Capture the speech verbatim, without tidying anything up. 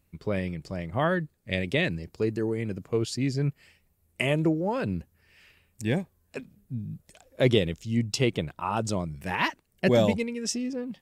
playing and playing hard. And again, they played their way into the postseason and won. Yeah. Again, if you'd taken odds on that at well, the beginning of the season,